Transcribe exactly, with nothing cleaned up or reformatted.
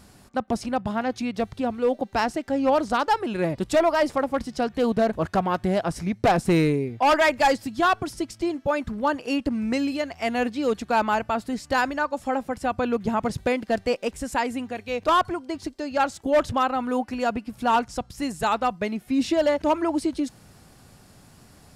इतना पसीना बहाना चाहिए जबकि हम लोगों को पैसे कहीं और ज्यादा मिल रहे हैं। तो चलो गाइस फटाफट से चलते हैं उधर और कमाते हैं असली पैसे। ऑलराइट गाइस, तो यहाँ पर सोलह पॉइंट एक आठ मिलियन एनर्जी हो चुका है हमारे पास। तो स्टैमिना को फटाफट से अपन लोग यहाँ पर स्पेंड करते हैं एक्सरसाइजिंग करके। तो आप लोग देख सकते हो यार, स्क्वाट्स मारना हम लोगों के लिए अभी की फिलहाल सबसे ज्यादा बेनिफिशियल है। तो हम लोग उसी चीज